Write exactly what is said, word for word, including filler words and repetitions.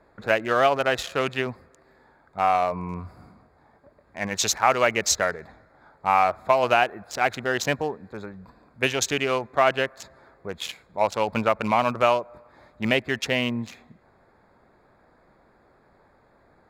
to that U R L that I showed you. Um, and it's just how do I get started? Uh, follow that. It's actually very simple. There's a Visual Studio project, which also opens up in MonoDevelop. You make your change.